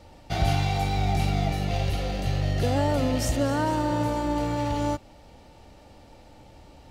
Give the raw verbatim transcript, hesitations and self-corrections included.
Go slow.